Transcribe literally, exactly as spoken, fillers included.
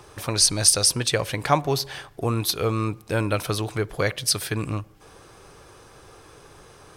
Anfang des Semesters mit hier auf den Campus und ähm, dann versuchen wir Projekte zu finden,